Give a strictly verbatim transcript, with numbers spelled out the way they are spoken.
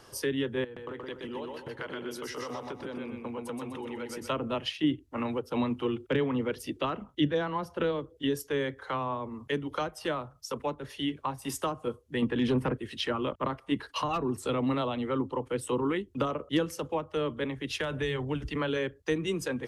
serie de proiecte pilot pe care le desfășurăm atât în învățământul universitar, dar și în învățământul preuniversitar. Ideea noastră este ca educația să poată fi asistată de inteligență artificială, practic harul să rămână la nivelul profesorului, dar el să poată beneficia de ultimele tendințe în